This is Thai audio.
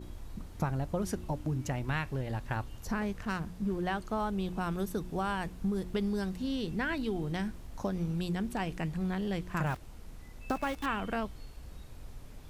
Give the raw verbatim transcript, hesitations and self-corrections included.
ฟังแล้วก็รู้สึกอบอุ่นใจมากเลยล่ะครับใช่ค่ะอยู่แล้วก็มีความรู้สึกว่าเป็นเมืองที่น่าอยู่นะคนมีน้ำใจกันทั้งนั้นเลยค่ะต่อไปค่ะเรา